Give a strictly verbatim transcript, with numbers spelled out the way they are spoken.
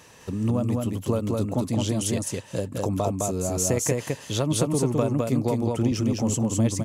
No âmbito, no âmbito do plano, plano de contingência de combate, combate à seca, já no setor urbano, que engloba o turismo e o consumo doméstico,